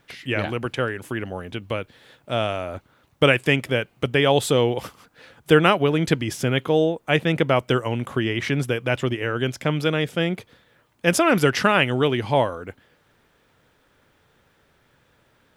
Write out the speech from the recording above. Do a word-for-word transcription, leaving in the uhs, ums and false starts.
yeah, yeah. libertarian, freedom oriented. But uh, but I think that, but they also, they're not willing to be cynical, I think, about their own creations. That That's where the arrogance comes in, I think. And sometimes they're trying really hard.